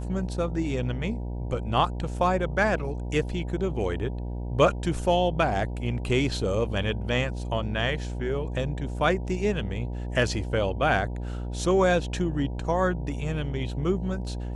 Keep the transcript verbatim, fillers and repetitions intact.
movements of the enemy, but not to fight a battle if he could avoid it, but to fall back in case of an advance on Nashville, and to fight the enemy as he fell back, so as to retard the enemy's movements